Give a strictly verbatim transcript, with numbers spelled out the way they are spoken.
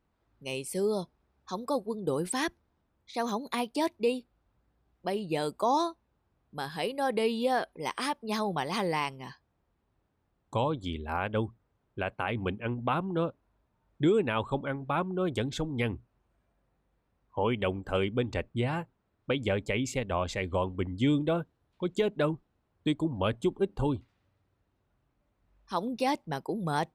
Ngày xưa không có quân đội Pháp, sao không ai chết đi? Bây giờ có, mà hễ nó đi là áp nhau mà la làng à. Có gì lạ đâu, là tại mình ăn bám nó. Đứa nào không ăn bám nó vẫn sống nhăn. Hội đồng thời bên Rạch Giá, bây giờ chạy xe đò Sài Gòn Bình Dương đó, có chết đâu, tuy cũng mệt chút ít thôi. Không chết mà cũng mệt.